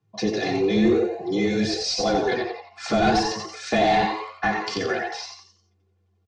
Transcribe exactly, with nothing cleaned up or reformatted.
a new news slogan: First, fair, accurate.